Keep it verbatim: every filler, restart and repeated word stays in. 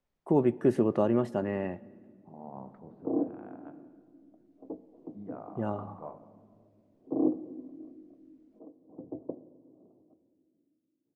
こうびっくりすることありましたね。ああ、そうですよね。いやー、いやーなんか